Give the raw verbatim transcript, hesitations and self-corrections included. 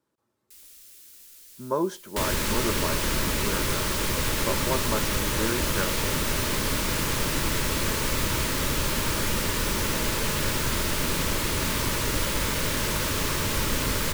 Most ride motorbikes in the area, but one must be very careful.